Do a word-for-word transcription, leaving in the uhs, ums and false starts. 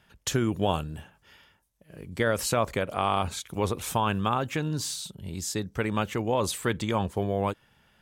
two one. Gareth Southgate asked, was it fine margins? He said pretty much it was. Fred de Jong for more like